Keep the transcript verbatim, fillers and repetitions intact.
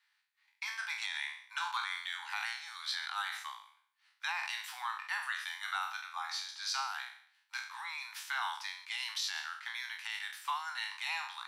In the beginning, nobody knew how to use an iPhone. That informed everything about the device's design. The green felt in Game Center communicated fun and gambling.